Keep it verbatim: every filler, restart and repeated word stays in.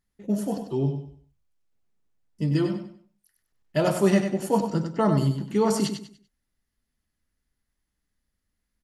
Confortou, entendeu? Ela foi reconfortante para mim, porque eu assisti